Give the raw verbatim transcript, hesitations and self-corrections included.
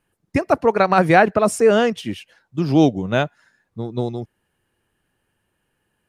tenta programar a viagem para ela ser antes do jogo, né? No, no, no...